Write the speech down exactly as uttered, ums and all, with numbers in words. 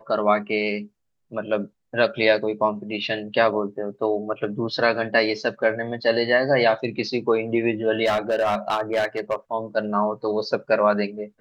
करवा के मतलब रख लिया कोई कंपटीशन, क्या बोलते हो, तो मतलब दूसरा घंटा ये सब करने में चले जाएगा, या फिर किसी को इंडिविजुअली अगर आ, आगे आके परफॉर्म करना हो तो वो सब करवा देंगे।